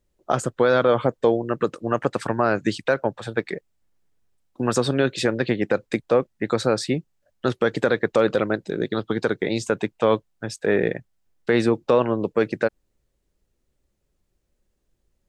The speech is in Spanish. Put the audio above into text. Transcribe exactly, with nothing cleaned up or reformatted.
hasta puede dar de baja toda una, plata- una plataforma digital, como puede ser de que, como en Estados Unidos quisieron de que quitar TikTok y cosas así, nos puede quitar de que todo literalmente, de que nos puede quitar de que Insta, TikTok, este, Facebook, todo nos lo puede quitar.